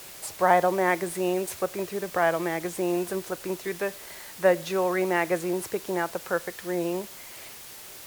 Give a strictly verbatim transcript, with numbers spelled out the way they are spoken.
It's bridal magazines, flipping through the bridal magazines and flipping through the, the jewelry magazines, picking out the perfect ring.